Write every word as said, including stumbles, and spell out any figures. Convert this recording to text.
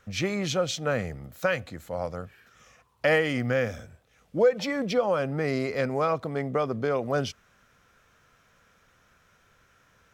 Jesus' name. Thank you, Father. Amen. Would you join me in welcoming Brother Bill Winston?